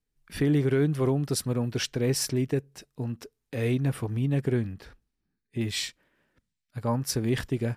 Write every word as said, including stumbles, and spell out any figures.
viele Gründe, warum dass man unter Stress leidet. Und einer von meinen Gründen ist ein ganz wichtiger.